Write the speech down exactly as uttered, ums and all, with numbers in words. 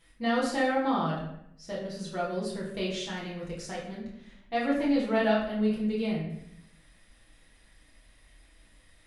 "Now, Sarah Maud," said Missus Ruggles, her face shining with excitement, "everything is read up and we can begin."